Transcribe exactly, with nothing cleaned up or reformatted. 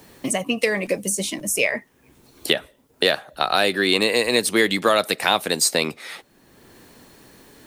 I think they're in a good position this year. Yeah, yeah, I agree. And, it, and it's weird. You brought up the confidence thing.